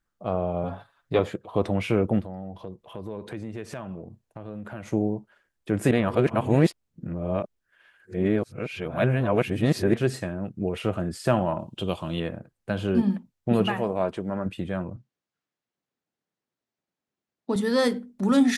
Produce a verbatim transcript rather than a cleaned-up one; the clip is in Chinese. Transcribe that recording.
呃，要去和同事共同合合作推进一些项目。它和看书就是自己也和然后很容易呃，诶，使用 S 人脚和水军协力之前，我是很向往这个行业，但是嗯，工作明白。之后的话就慢慢疲倦了。我觉得无论是